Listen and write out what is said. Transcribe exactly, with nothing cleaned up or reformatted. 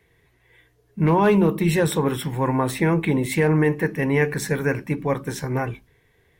No hay noticias sobre su formación, que inicialmente tenía que ser del tipo artesanal.